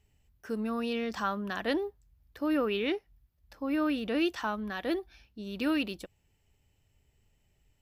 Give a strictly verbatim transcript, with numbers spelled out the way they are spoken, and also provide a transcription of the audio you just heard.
금요일 다음 날은 토요일, 토요일의 다음 날은 일요일이죠.